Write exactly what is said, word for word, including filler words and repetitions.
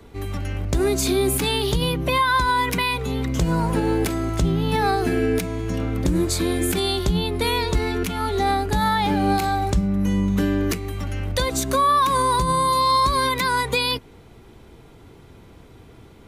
तुझसे ही प्यार मैंने क्यों किया, तुझसे ही दिल क्यों लगाया, तुझको ना देख।